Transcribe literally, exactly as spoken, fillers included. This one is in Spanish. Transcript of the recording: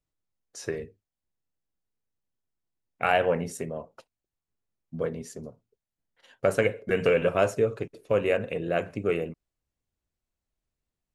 Sí. Ah, es buenísimo. Buenísimo. Pasa que dentro de los ácidos que folian, el láctico y el